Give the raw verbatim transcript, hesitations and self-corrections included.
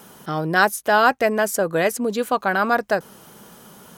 हांव नाचतां तेन्ना सगळेच म्हजीं फकाणां मारतात.